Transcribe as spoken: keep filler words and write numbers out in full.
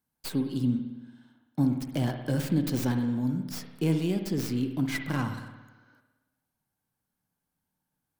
zu ihm, und er öffnete seinen Mund, er lehrte sie und sprach: